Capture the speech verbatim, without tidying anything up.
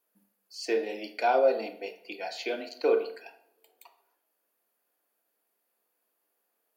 Se dedicaba a la investigación histórica.